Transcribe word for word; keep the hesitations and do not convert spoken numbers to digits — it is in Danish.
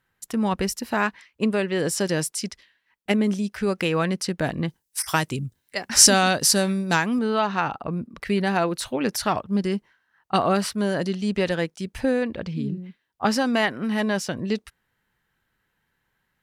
bedstemor og bedstefar involveret, så er det også tit, at man lige kører gaverne til børnene fra dem. Ja. Så, så mange mødre har, og kvinder har utroligt travlt med det, og også med, at det lige bliver det rigtige pynt og det hele. Mm. Og så manden, han er sådan lidt